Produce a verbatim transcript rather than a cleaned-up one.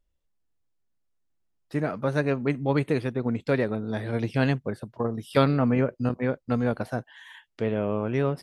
Sí, no, pasa que vi- vos viste que yo tengo una historia con las religiones, por eso por religión no me iba, no me iba, no me iba a casar. Pero le digo,